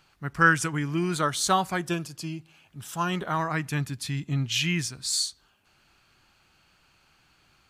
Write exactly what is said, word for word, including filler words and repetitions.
My prayer is that we lose our self-identity and find our identity in Jesus.